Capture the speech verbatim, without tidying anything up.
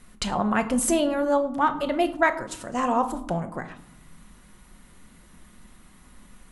Tell them I can sing or they'll want me to make records for that awful phonograph.